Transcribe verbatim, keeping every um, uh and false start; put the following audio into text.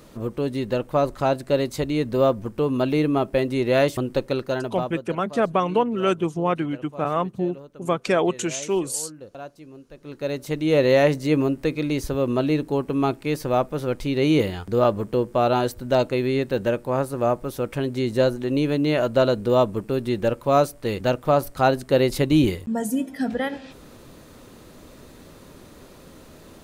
भुट्टो जी दरख्वास्त खारिज करे छॾी। दुआ भुट्टो मलिर में पैंजी रिहाइश मुंतकिल करण complètement qui abandonnent leur devoir de, de parents pour vaquer à autre chose. Karachi मुंतकिल करे छॾी है। रिहाइश जी मुंतकिली सबब मलिर कोर्ट में केस वापस वठी रही है। दुआ भुट्टो पारां इस्तदा कई वई त दरख्वास्त वापस वठण जी इजाज़त ॾिनी वञे। अदालत दुआ भुट्टो जी दरख्वास्त ते दरख्वास्त खारिज करे छॾी है। मज़ीद ख़बरन